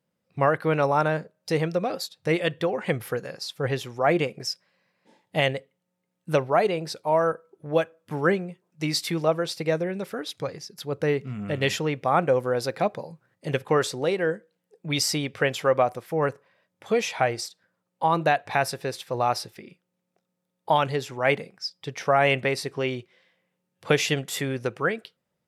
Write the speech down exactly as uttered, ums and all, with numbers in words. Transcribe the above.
Marco and Alana to him the most. They adore him for this, for his writings. And the writings are what bring these two lovers together in the first place. It's what they mm. initially bond over as a couple. And of course, later, we see Prince Robot the Fourth push Heist on that pacifist philosophy, on his writings, to try and basically push him to the brink